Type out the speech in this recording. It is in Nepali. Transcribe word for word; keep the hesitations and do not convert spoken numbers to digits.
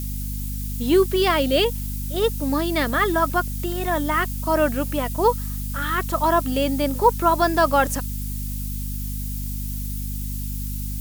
युपिआईले एक महिनामा लगभग तेह्र लाख करोड रुपियाँको आठ अरब लेनदेनको प्रबन्ध गर्छ।